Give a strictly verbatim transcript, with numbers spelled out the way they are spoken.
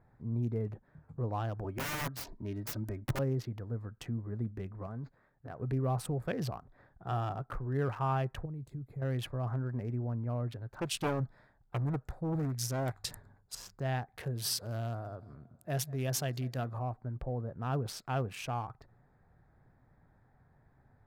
needed reliable yards, needed some big plays. He delivered two really big runs. That would be Rasul Faison. Uh, career high, twenty-two carries for one hundred eighty-one yards and a touchdown. I'm going to pull the exact stat because um, as the S I D Doug Hoffman pulled it, and I was I was shocked.